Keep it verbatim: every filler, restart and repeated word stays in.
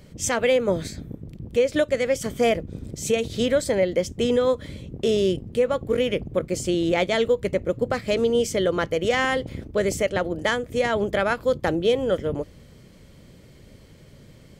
sabremos qué es lo que debes hacer, si hay giros en el destino y qué va a ocurrir, porque si hay algo que te preocupa, Géminis, en lo material, puede ser la abundancia, un trabajo, también nos lo